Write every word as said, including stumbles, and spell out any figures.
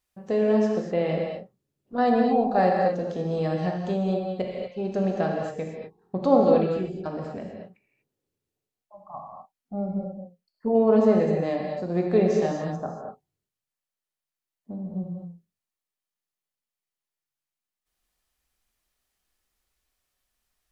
やってるらしくて、前日本帰った時にあのひゃく均に行って毛糸見たんですけど、ほとんど売り切れてたんですね。なんか、うんうんうん。そうらしいですね。ちょっとびっくりしちゃいました。うんうんうん。